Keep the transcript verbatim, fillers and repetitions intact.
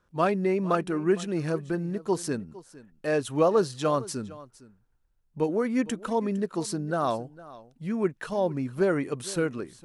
My name might originally have been Nicholson, as well as Johnson. But were you to call me Nicholson now, you would call me very absurdly.